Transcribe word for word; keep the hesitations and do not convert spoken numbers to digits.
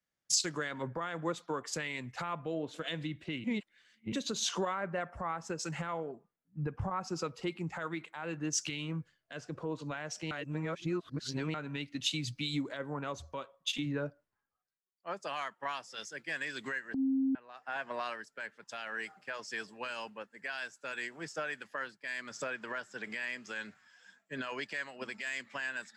Instagram of Brian Westbrook saying Todd Bowles for M V P. You just describe that process and how the process of taking Tyreek out of this game as opposed to last game, I think she was knowing how to make the Chiefs beat you, everyone else but Cheetah. Oh, it's a hard process. Again, he's a great receiver. I have a lot of respect for Tyreek and Kelsey as well, but the guys studied, we studied the first game and studied the rest of the games, and, you know, we came up with a game plan that's